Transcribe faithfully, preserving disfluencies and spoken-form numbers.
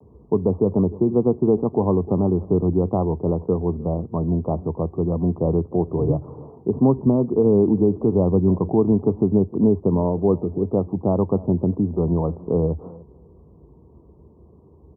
Ott beszéltem egy cégvezetővel, és akkor hallottam először, hogy a Távol-Keletről hoz be majd munkásokat, hogy a munkaerőt pótolja. És most meg, ugye itt közel vagyunk a Corvin közhöz, néztem a voltos ötelfutárokat, szerintem tízből nyolc